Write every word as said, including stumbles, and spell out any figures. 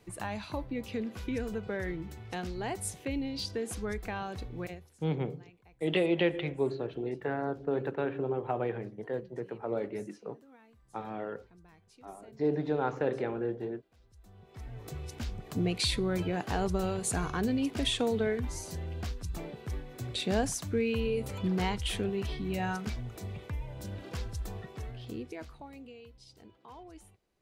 I hope you can feel the burn. And let's finish this workout with hmm hmm leg এটা এটা exercises. ঠিক বলছো আসলে এটা তো এটা তো আসলে আমার ভাবাই হয়নি এটা কিন্তু একটা ভালো আইডিয়া দিছো To the right, R come back to আহ, যে center. দুজন আছে আর কি আমাদের যে Make sure your elbows are underneath the shoulders. Just breathe naturally here. Keep your core engaged and always